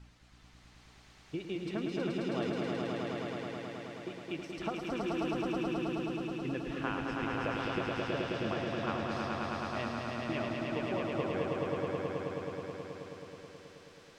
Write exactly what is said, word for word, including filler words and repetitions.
In terms of like, it's tough for me in the past because I've shifted to my house, and, and you know, before COVID,